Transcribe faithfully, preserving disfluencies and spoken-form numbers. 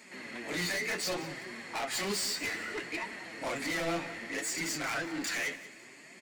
Und ich denke, zum Abschluss wollen wir jetzt diesen alten Track